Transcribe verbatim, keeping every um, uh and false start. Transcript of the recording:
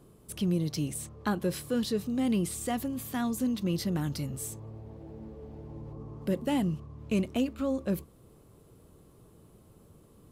communities at the foot of many seven thousand meter mountains. But then, in April of